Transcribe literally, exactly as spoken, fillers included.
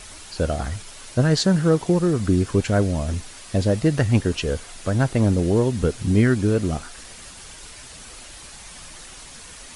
said I. Then I sent her a quarter of beef, which I won, as I did the handkerchief, by nothing in the world but mere good luck.